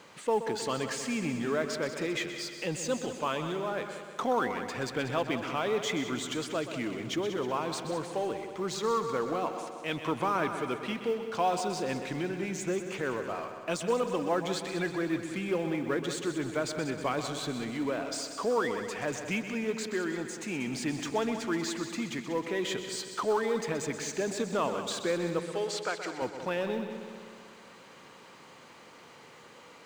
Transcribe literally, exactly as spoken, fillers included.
Focus on exceeding your expectations and simplifying your life. Corient has been helping high achievers just like you enjoy their lives more fully, preserve their wealth, and provide for the people, causes, and communities they care about. As one of the largest integrated fee-only registered investment advisors in the U S, Corient has deeply experienced teams in twenty-three strategic locations. Corient has extensive knowledge spanning the full spectrum of planning,